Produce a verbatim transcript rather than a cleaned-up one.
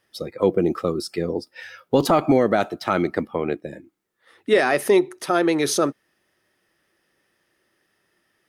It's like open and closed skills. We'll talk more about the timing component then. Yeah, I think timing is something